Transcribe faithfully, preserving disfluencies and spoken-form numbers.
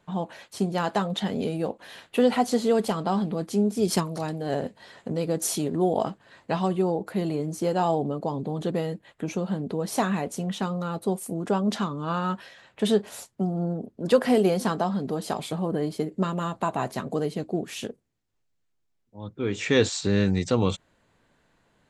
然后倾家荡产也有，就是他其实有讲到很多经济相关的那个起落，然后又可以连接到我们广东这边，比如说很多下海经商啊，做服装厂啊，就是嗯，你就可以联想到很多小时候的一些妈妈爸爸讲过的一些故事。哦，对，确实你这么